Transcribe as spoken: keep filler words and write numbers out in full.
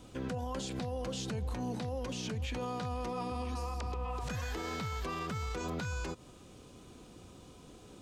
باهاش پشت کوه شکست.